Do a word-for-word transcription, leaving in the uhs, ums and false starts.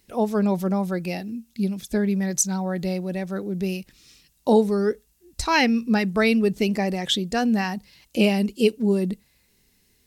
over and over and over again, you know, thirty minutes, an hour a day, whatever it would be. Over time, my brain would think I'd actually done that, and it would